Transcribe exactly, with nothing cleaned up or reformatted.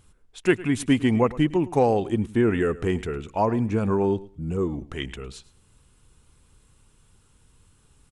Strictly speaking, what people call inferior painters are in general no painters.